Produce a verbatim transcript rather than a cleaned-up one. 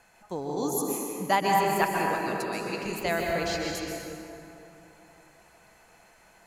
Bulls, that is exactly what you're doing, because they're appreciative.